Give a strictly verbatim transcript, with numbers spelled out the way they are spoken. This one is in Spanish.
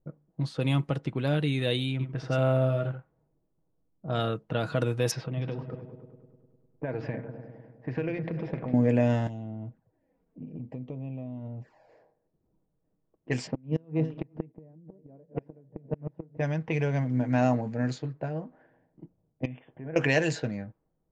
un sonido en particular y de ahí empezar a trabajar desde ese sonido que te gustó. Claro, sí. Sí, eso es lo que intento hacer, como que la... Intento que las... que el sonido que, que estoy creando, y ahora eso lo estoy intentando hacer últimamente, creo que me, me ha dado muy buen resultado, es primero crear el sonido.